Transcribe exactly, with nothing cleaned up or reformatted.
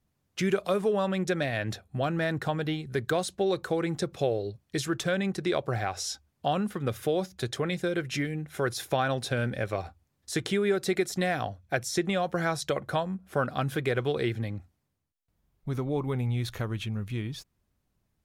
Due to overwhelming demand, one-man comedy The Gospel According to Paul is returning to the Opera House, on from the fourth to twenty-third of June for its final term ever. Secure your tickets now at sydney opera house dot com for an unforgettable evening. With award-winning news coverage and reviews,